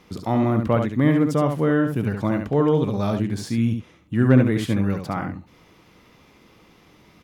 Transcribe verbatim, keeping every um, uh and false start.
It's online project management software through their client portal that allows you to see your renovation in real time.